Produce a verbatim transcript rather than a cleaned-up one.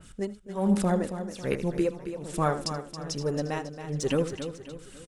Then home farm at home rate will be able to farm to you when the math turns it over to you.